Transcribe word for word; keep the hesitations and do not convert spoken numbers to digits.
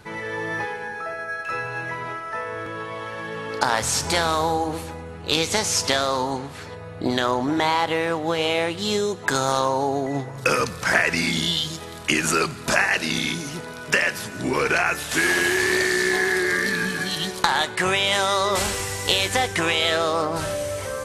A stove is a stove, no matter where you go. A patty is a patty, that's what I say. A grill is a grill,